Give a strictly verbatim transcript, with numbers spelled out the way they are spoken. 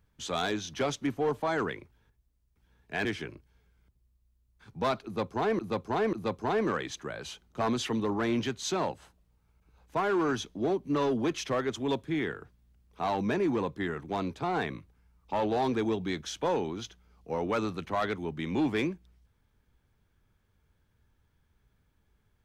size just before firing. Addition. But the prime the prime the primary stress comes from the range itself. Firers won't know which targets will appear, how many will appear at one time, how long they will be exposed, or whether the target will be moving,